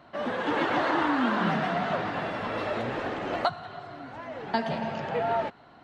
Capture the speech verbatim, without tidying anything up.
Oke. Okay.